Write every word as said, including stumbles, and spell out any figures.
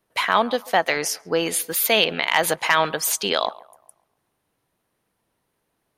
pound of feathers weighs the same as a pound of steel.